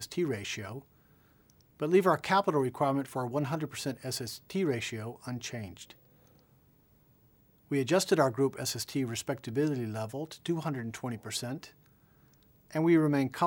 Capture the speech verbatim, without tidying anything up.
S T ratio, but leave our capital requirement for a one hundred percent S S T ratio unchanged. We adjusted our group S S T respectability level to two hundred twenty percent, and we remain comfortable